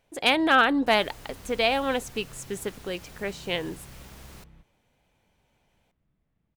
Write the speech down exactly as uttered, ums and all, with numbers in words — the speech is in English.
and non, but today I want to speak specifically to Christians.